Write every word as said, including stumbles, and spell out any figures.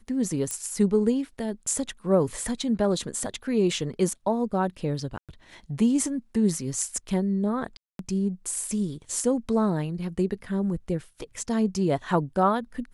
enthusiasts who believe that such growth, such embellishment, such creation is all God cares about. These enthusiasts cannot indeed see. So blind have they become with their fixed idea how God could